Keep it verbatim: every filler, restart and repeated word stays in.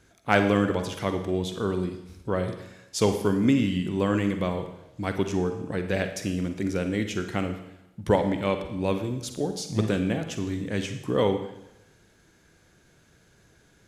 I learned about the Chicago Bulls early, right? So for me, learning about Michael Jordan, right, that team and things of that nature kind of brought me up loving sports. Yeah. But then naturally, as you grow,